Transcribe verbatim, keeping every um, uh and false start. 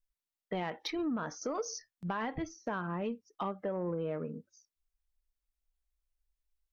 There are two muscles by the sides of the larynx.